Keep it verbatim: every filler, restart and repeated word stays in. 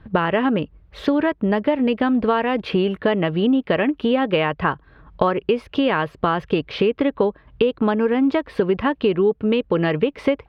बारह में सूरत नगर निगम द्वारा झील का नवीनीकरण किया गया था और इसके आसपास के क्षेत्र को एक मनोरंजक सुविधा के रूप में पुनर्विकसित